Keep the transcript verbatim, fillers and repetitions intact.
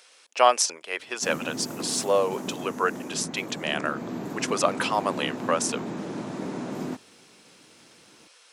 Johnson gave his evidence in a slow, deliberate, and distinct manner, which was uncommonly impressive.